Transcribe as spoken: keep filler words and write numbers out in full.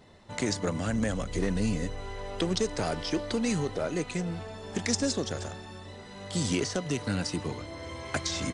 कि इस ब्रह्मांड में हम अकेले नहीं हैं, तो मुझे ताज्जुब तो नहीं होता, लेकिन फिर किसने सोचा था कि ये सब देखना नसीब होगा। अच्छी